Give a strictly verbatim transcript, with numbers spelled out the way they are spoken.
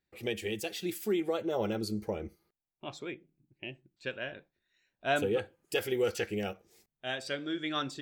documentary. It's actually free right now on Amazon Prime. Oh, sweet. Okay, check that out. Um, so yeah, definitely worth checking out. Uh, so moving on to